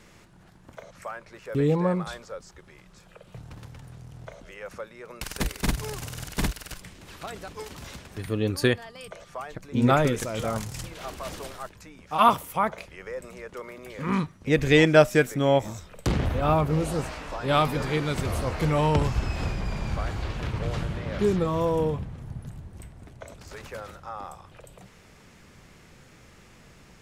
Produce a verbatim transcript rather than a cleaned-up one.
Feindlicher Wächter im Einsatzgebiet. Wir verlieren C. Wir verlieren C. Nice, Alter. Ach, fuck. Wir werden hier dominiert. Mm. Wir drehen das jetzt noch. Ja, wir müssen es. Ja, wir drehen das jetzt noch. Genau. Genau. Sichern A.